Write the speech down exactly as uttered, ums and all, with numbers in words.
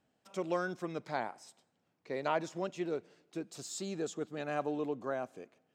to learn from the past. Okay, and I just want you to, to, to see this with me, and I have a little graphic.